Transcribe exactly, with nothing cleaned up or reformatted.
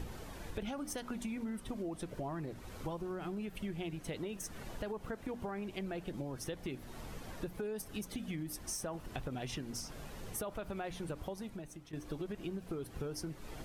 But how exactly do you move towards acquiring it? Well, there are only a few handy techniques that will prep your brain and make it more receptive. The first is to use self-affirmations. Self-affirmations are positive messages delivered in the first person